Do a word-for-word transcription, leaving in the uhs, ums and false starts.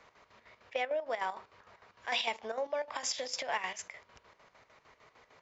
Very well. I have no more questions to ask.